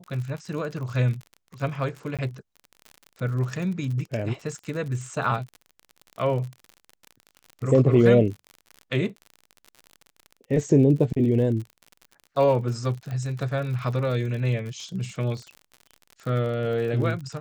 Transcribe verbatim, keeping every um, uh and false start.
وكان في نفس الوقت رخام رخام حواليك في كل حته، فالرخام بيديك فاهم احساس كده بالسقعه. اه تحس رخ... انت في رخام اليونان، ايه تحس ان انت في اليونان. اه بالظبط، تحس انت فعلا حضاره يونانيه مش مش في مصر. فالاجواء مم. بصراحه